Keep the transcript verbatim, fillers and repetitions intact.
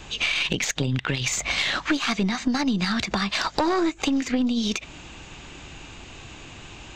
exclaimed Grace. "We have enough money now to buy all the things we need."